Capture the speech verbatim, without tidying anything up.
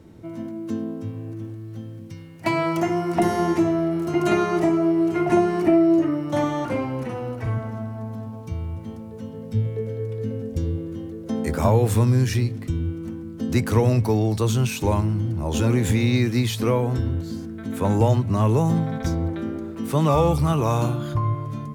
Ik hou van muziek die kronkelt als een slang, als een rivier die stroomt van land naar land, van hoog naar laag,